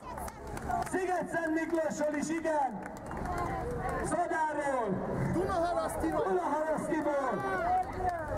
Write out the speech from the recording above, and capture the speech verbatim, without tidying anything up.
Sziget-Szent Miklósról is igen! Szodárról! Dunaharasztiról! Dunaharasztiból!